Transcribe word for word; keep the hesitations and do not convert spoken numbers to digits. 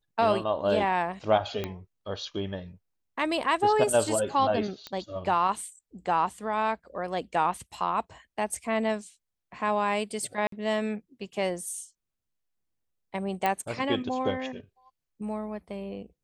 You Oh, know, not like yeah. thrashing or screaming. I mean, I've Just kind always of just like called them nice like songs. goth goth rock or like goth pop. That's kind of how I describe them because I mean that's That's a kind of good more description. more what they